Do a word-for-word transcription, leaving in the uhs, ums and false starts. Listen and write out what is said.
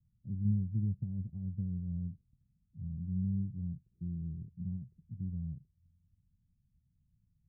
As you know, video files are very large. Uh, you may want to not do that